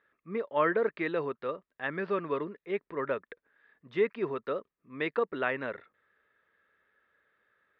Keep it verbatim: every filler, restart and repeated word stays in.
मी order केलं होतं ॲमेझॉनवरून एक प्रोडक्ट, जे की होतं मेकअप लायनर.